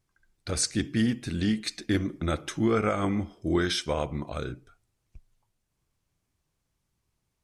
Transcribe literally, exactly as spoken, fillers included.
Das Gebiet liegt im Naturraum Hohe Schwabenalb.